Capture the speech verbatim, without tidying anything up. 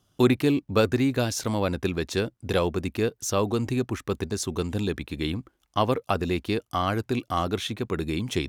ഒരിക്കൽ ബദരികാശ്രമവനത്തിൽ വെച്ച് ദ്രൗപദിക്ക് സൗഗന്ധികപുഷ്പത്തിന്റെ സുഗന്ധം ലഭിക്കുകയും അവർ അതിലേക്ക് ആഴത്തിൽ ആകർഷിക്കപ്പെടുകയും ചെയ്തു.